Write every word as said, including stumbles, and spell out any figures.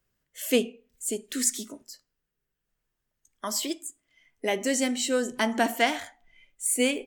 Fais, c'est tout ce qui compte. Ensuite, la deuxième chose à ne pas faire, c'est